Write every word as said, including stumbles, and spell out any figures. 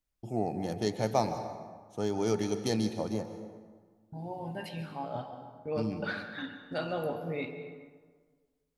户免费开放了，所以我有这个便利条件。哦，那挺好的。如果 嗯，那那我会